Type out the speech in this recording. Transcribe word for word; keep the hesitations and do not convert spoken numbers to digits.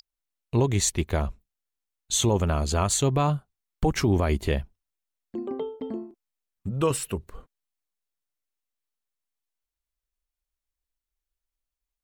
Logistika. Slovná zásoba. Počúvajte. Dostup.